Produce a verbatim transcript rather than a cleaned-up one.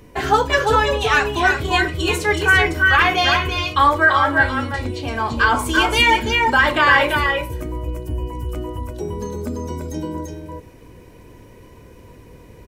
I hope you'll join me at four p m Eastern Time Friday over on my YouTube channel. I'll see you there. Bye guys.